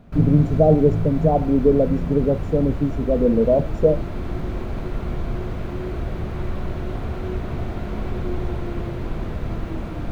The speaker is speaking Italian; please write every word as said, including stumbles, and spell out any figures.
I principali responsabili della disgregazione fisica delle rocce?